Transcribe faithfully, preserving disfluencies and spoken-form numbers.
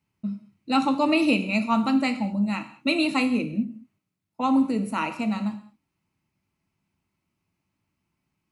แล้วเขาก็ไม่เห็นไงความตั้งใจของมึงอ่ะไม่มีใครเห็นเพราะว่ามึงตื่นสายแค่นั้นอ่ะ